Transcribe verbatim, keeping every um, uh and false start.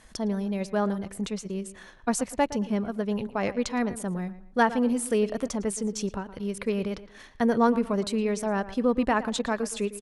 Multimillionaires, well-known eccentricities, are suspecting him of living in quiet retirement somewhere, laughing in his sleeve at the tempest in the teapot that he has created, and that long before the two years are up, he will be back on Chicago streets